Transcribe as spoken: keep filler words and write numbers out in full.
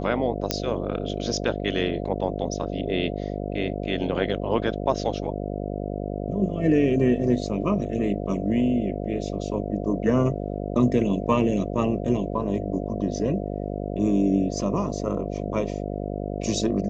vraiment ta sœur, euh, j- j'espère qu'elle est contente dans sa vie et, et qu'elle ne regrette regrette pas son choix. Non, non, elle est, elle est, elle est- ça va, elle est épanouie et puis elle s'en sort plutôt bien. Quand elle en parle, elle en parle, elle en parle avec beaucoup de zèle et ça va, ça, bref. Je sais,